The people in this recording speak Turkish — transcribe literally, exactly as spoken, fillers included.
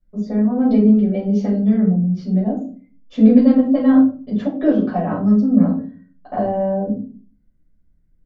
basıyorum ama dediğim gibi endişeleniyorum onun için biraz. Çünkü bir de mesela çok gözü kara, anladın mı? Ee,